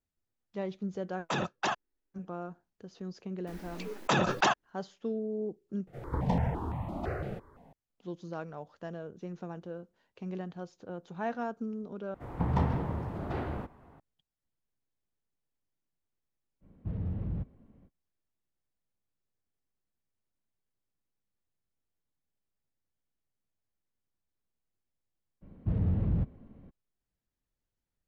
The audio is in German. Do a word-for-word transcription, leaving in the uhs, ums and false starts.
Ja, ich bin sehr dankbar, dass wir uns kennengelernt haben. Hast du sozusagen auch deine Seelenverwandte kennengelernt hast, äh, zu heiraten oder?